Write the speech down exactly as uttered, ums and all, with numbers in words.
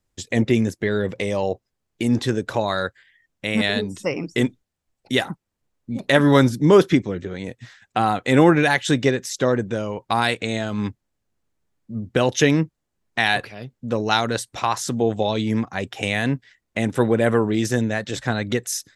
just emptying this barrel of ale into the car, and same. in yeah, everyone's most people are doing it. Uh, in order to actually get it started, though, I am belching at okay. the loudest possible volume I can, and for whatever reason, that just kind of gets